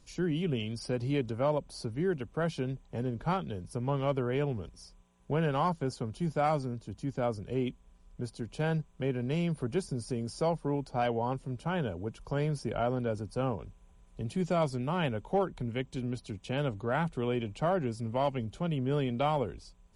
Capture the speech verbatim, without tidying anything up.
Sher Yiling said he had developed severe depression and incontinence, among other ailments. When in office from two thousand to two thousand eight, Mister Chen made a name for distancing self-ruled Taiwan from China, which claims the island as its own. In two thousand nine, a court convicted Mister Chen of graft-related charges involving twenty million dollars.